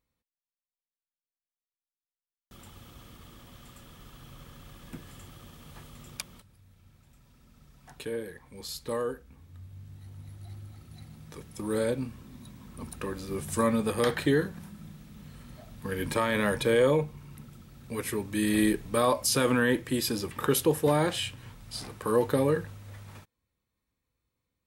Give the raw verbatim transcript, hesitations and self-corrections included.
Okay, we'll start the thread up towards the front of the hook here. We're going to tie in our tail, which will be about seven or eight pieces of crystal flash. This is a pearl color.